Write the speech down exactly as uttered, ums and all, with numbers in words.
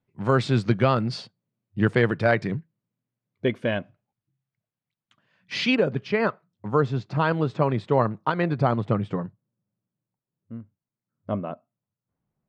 versus the Guns, your favorite tag team. Big fan. Sheeta, the champ, versus Timeless Tony Storm. I'm into Timeless Tony Storm. Hmm. I'm not.